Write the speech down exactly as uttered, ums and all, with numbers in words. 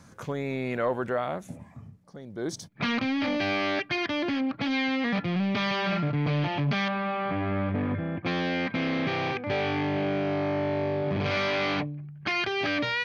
Clean overdrive, clean boost.